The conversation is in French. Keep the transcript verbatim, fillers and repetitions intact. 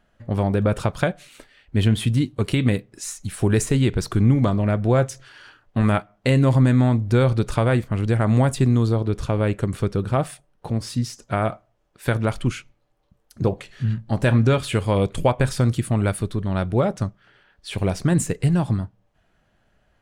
On va en débattre après. Mais je me suis dit, ok, mais il faut l'essayer parce que nous, ben, dans la boîte, on a énormément d'heures de travail. Enfin, je veux dire, la moitié de nos heures de travail comme photographe consiste à faire de la retouche. Donc, mmh. en termes d'heures sur euh, trois personnes qui font de la photo dans la boîte, sur la semaine, c'est énorme.